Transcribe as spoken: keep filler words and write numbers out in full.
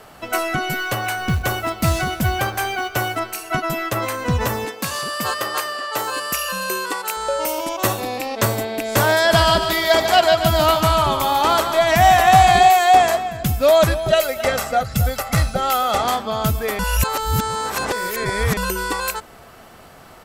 सख्त